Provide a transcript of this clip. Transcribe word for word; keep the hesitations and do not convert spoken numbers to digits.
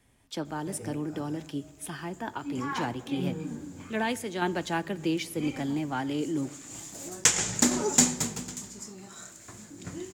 चौवालीस करोड़ डॉलर की सहायता अपील जारी की है। लड़ाई से जान बचाकर देश से निकलने वाले लोग